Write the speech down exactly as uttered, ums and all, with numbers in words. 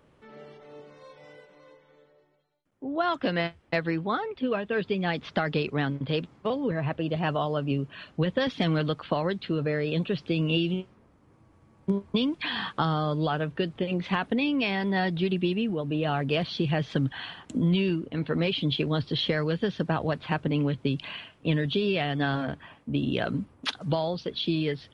Welcome, everyone, to our Thursday night Stargate Roundtable. We're happy to have all of you with us, and we look forward to a very interesting evening. Uh, a lot of good things happening, and uh, Judy Beebe will be our guest. She has some new information she wants to share with us about what's happening with the energy and uh, the um, balls that she is